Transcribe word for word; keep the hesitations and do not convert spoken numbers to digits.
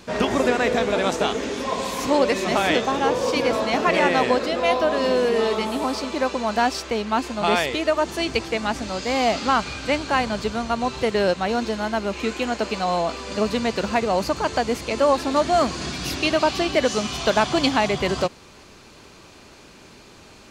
どころではないタイムが出ました。そうですね、はい、素晴らしいですね。やはりあの ごじゅうメートル で日本新記録も出していますので、はい、スピードがついてきてますので、まあ、前回の自分が持っている、まあ、よんじゅうななびょうきゅうきゅうの時の ごじゅうメートル 入りは遅かったですけど、その分スピードがついている分きっと楽に入れていると。